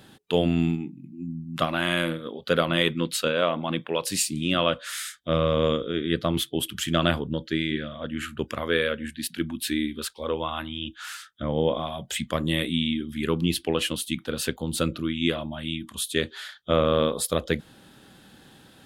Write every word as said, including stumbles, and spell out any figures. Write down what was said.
tom dané, o té dané jednotce a manipulaci s ní, ale je tam spoustu přidané hodnoty, ať už v dopravě, ať už v distribuci, ve skladování, jo, a případně i výrobní společnosti, které se koncentrují a mají prostě strategii.